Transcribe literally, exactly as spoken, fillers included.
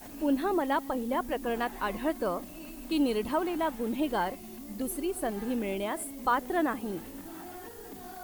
पुन्हा मला पहिल्या प्रकरणात आढळतं की निर्ढावलेला गुन्हेगार दुसरी संधी मिळण्यास पात्र नाही.